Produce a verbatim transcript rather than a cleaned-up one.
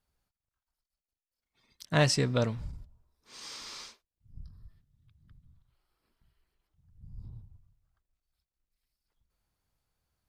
Eh sì, è vero.